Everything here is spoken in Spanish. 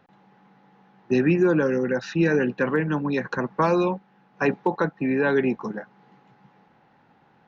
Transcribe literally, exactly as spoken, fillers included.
Debido a la orografía del terreno muy escarpado, hay poca actividad agrícola.